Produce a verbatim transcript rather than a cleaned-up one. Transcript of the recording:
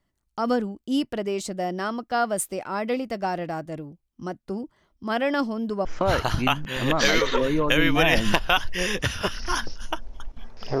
ಅವರು ಈ ಪ್ರದೇಶದ ನಾಮಕಾವಸ್ತೆ ಆಡಳಿತಗಾರರಾದರು ಮತ್ತು ಮರಣಹೊಂದುವ